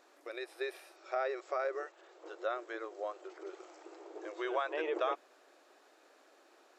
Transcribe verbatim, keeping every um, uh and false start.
When it's this high in fiber, the dung beetle won't do good. And we want it dung.